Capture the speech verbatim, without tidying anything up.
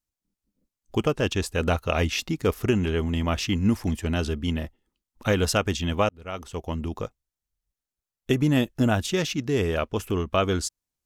Cu toate acestea, dacă ai ști că frânele unei mașini nu funcționează bine, ai lăsat pe cineva drag să o conducă? Ei bine, în aceeași idee, apostolul Pavel